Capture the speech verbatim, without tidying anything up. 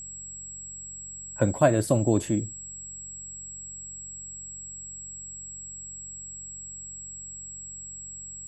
很快的送过去。